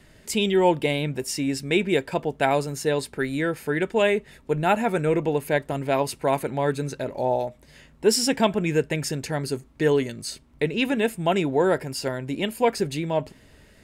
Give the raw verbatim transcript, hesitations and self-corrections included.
eighteen-year-old game that sees maybe a couple thousand sales per year free-to-play would not have a notable effect on Valve's profit margins at all. This is a company that thinks in terms of billions. And even if money were a concern, the influx of Gmod